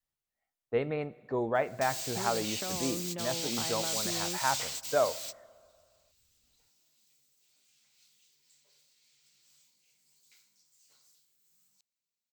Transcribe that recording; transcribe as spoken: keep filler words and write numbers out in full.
they may go right back to how they used to be. And that's what you don't want to have happen. So,